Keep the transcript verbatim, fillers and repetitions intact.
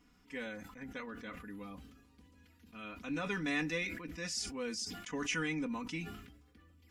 uh, I think that worked out pretty well. Uh, another mandate with this was torturing the monkey.